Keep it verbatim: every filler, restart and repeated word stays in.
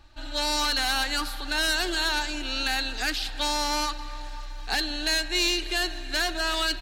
لا يصلاها إلا الأشقى الذي كذب وتولى.